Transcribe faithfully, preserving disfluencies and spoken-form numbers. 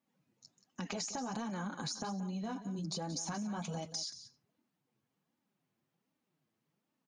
Aquesta barana està unida mitjançant merlets.